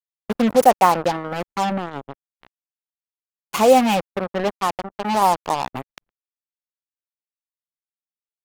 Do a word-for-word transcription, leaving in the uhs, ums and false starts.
คุณผู้จัดการยังไม่เข้ามาถ้ายังไงคุณคุณลูกค้าต้องต้องรอก่อนนะ